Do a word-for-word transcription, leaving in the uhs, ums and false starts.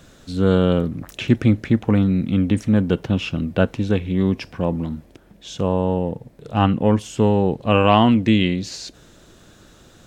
The keeping people in indefinite detention, that is a huge problem. So, and also around this,